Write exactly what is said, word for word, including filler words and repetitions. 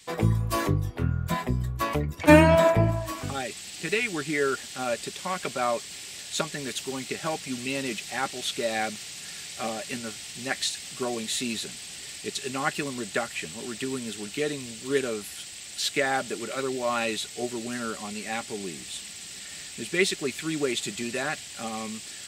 Hi, today we're here uh, to talk about something that's going to help you manage apple scab uh, in the next growing season. It's inoculum reduction. What we're doing is we're getting rid of scab that would otherwise overwinter on the apple leaves. There's basically three ways to do that. Um,